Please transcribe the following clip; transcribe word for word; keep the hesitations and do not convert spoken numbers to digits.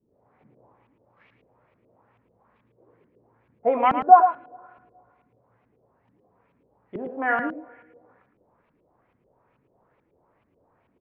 Hey, Martha? Is this Mary?